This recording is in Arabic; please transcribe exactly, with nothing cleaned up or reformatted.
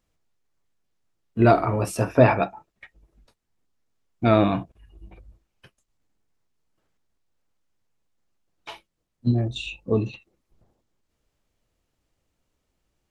لا، هو السفاح بقى. اه. ماشي، قول لي.